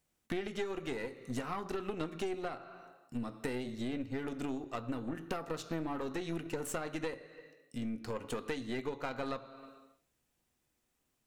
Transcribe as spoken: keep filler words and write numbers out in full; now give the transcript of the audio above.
ಪೀಳಿಗೆಯವ್ರಿಗೆ ಯಾವ್ದ್ರಲ್ಲೂ ನಂಬಿಕೆ ಇಲ್ಲ. ಮತ್ತೆ ಏನ್ ಹೇಳಿದ್ರು ಅದನ್ನ ಉಲ್ಟಾ ಪ್ರಶ್ನೆ ಮಾಡೋದೇ ಇವ್ರ ಕೆಲ್ಸ ಆಗಿದೆ. ಇಂಥವ್ರ ಜೊತೆ ಹೇಗೋಕ್ಕಾಗಲ್ಲ.